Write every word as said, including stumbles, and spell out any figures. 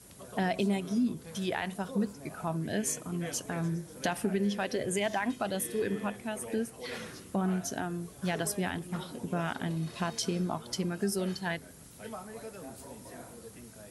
äh, Energie, die einfach mitgekommen ist. Und ähm, dafür bin ich heute sehr dankbar, dass du im Podcast bist und ähm, ja, dass wir einfach über ein paar Themen, auch Thema Gesundheit,